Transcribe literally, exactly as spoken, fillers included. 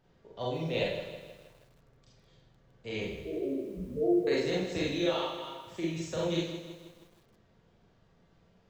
ao Imetro. É, por exemplo, seria feição de